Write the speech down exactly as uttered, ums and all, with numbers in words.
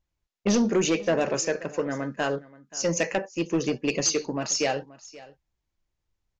És un projecte de recerca fonamental, sense cap tipus d'implicació comercial.